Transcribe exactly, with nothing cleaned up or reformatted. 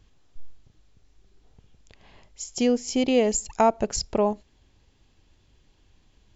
стил сириес апекс про